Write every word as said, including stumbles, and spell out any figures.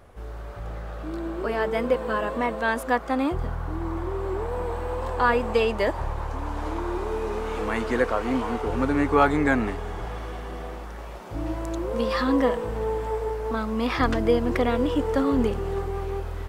ඔයා දැන් දෙපාරක්ම ඇඩ්වාන්ස් ගත්තා නේද? ආයිත් දෙයිද? මයි කියලා කවි මම කොහොමද මේක වාගින් ගන්නෙ? විහංග මම මේ හැමදේම කරන්න හිත හොඳින්.